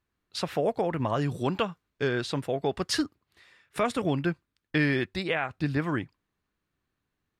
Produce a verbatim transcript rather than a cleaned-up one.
så foregår det meget i runder, øh, som foregår på tid. Første runde, øh, det er delivery.